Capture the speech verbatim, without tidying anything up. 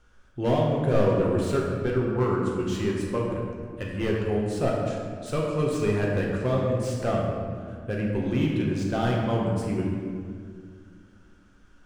Long ago there were certain bitter words which she had spoken, and he had told such, so closely had they clung and stung, that he believed in his dying moments he would